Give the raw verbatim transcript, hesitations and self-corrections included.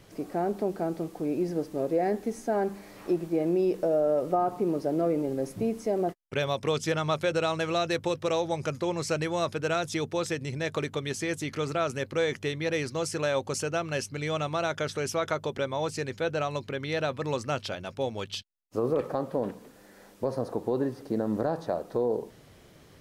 Kanton, kanton koji je izvozno orijentisan i gdje mi vapimo za novim investicijama. Prema procjenama federalne vlade, potpora ovom kantonu sa nivoa federacije u posljednjih nekoliko mjeseci kroz razne projekte i mjere iznosila je oko sedamnaest miliona maraka, što je svakako prema ocjeni federalnog premijera vrlo značajna pomoć. Za uzvrat kanton Bosansko-Podrinjski nam vraća to